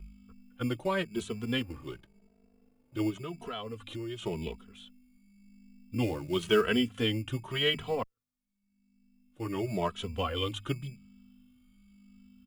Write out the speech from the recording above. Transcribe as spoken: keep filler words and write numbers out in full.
and the quietness of the neighborhood. There was no crowd of curious onlookers, nor was there anything to create harm, for no marks of violence could be